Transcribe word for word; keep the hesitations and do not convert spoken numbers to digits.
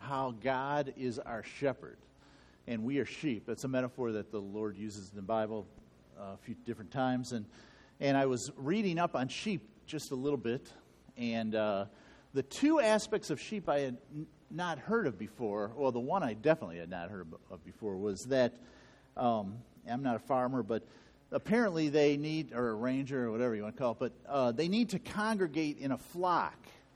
how God is our shepherd, and we are sheep. That's a metaphor that the Lord uses in the Bible uh, a few different times. And and I was reading up on sheep just a little bit, and uh, the two aspects of sheep I had n- not heard of before, well, the one I definitely had not heard of before, was that, um, I'm not a farmer, but apparently they need, or a ranger, or whatever you want to call it, but uh, they need to congregate in a flock.